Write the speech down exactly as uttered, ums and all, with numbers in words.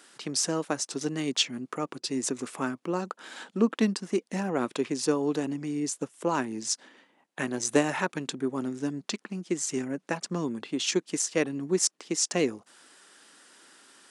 himself as to the nature and properties of the fire-plug, looked into the air after his old enemies, the flies, and as there happened to be one of them tickling his ear at that moment, he shook his head and whisked his tail.